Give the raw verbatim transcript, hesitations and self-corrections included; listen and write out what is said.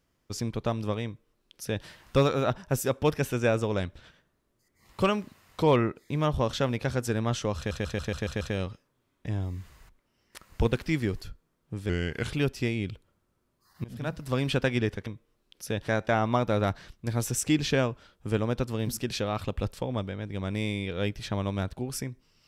עושים את אותם דברים. אז הפודקאסט הזה יעזור להם. קודם כל, אם אנחנו עכשיו ניקח את זה למשהו אחר, אחר, אחר, אחר, אחר, פרודקטיביות, ואיך להיות יעיל. מבחינת הדברים שאתה גילית, אתה אמרת, אתה נכנס לסקילשר, ולומד את הדברים, סקילשר אחלה פלטפורמה, באמת, גם אני ראיתי שם לא מעט קורסים,